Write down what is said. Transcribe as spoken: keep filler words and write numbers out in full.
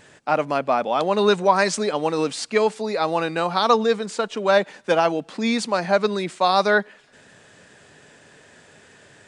out of my Bible. I want to live wisely. I want to live skillfully. I want to know how to live in such a way that I will please my Heavenly Father.